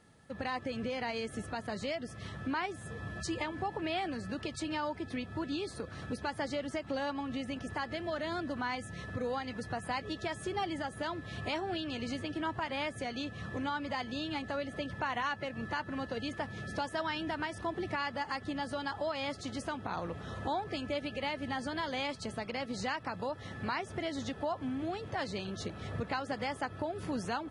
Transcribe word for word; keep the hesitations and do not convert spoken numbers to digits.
Para atender a esses passageiros, mas é um pouco menos do que tinha a Oak Tree. Por isso, os passageiros reclamam, dizem que está demorando mais para o ônibus passar e que a sinalização é ruim. Eles dizem que não aparece ali o nome da linha, então eles têm que parar, perguntar para o motorista. Situação ainda mais complicada aqui na zona oeste de São Paulo. Ontem teve greve na zona leste, essa greve já acabou, mas prejudicou muita gente. Por causa dessa confusão,